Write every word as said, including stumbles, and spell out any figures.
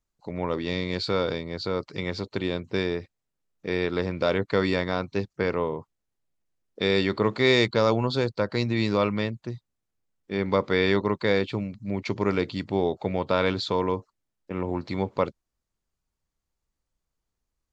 como la vi en esa, en esa, en esos tridentes eh, legendarios que habían antes, pero eh, yo creo que cada uno se destaca individualmente. Mbappé yo creo que ha hecho mu- mucho por el equipo como tal, él solo en los últimos partidos.